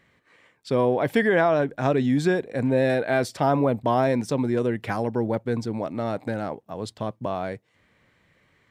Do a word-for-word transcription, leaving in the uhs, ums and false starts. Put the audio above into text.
So I figured out how to use it, and then as time went by and some of the other caliber weapons and whatnot, then I, I was taught by